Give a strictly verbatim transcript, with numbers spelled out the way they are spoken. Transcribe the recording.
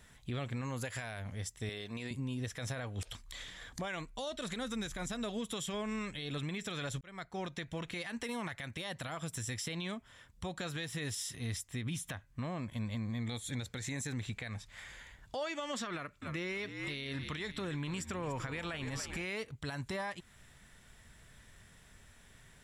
y bueno, que no nos deja este ni, ni descansar a gusto. Bueno, otros que no están descansando a gusto son eh, los ministros de la Suprema Corte, porque han tenido una cantidad de trabajo este sexenio pocas veces este, vista, ¿no? En, en, en, los, en las presidencias mexicanas. Hoy vamos a hablar del de, eh, proyecto del ministro Javier Lainez, que plantea